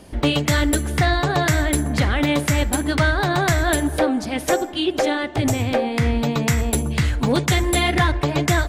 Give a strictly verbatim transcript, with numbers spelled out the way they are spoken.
देगा नुकसान जाने से भगवान समझे सबकी जात ने वो तन्ने रखेगा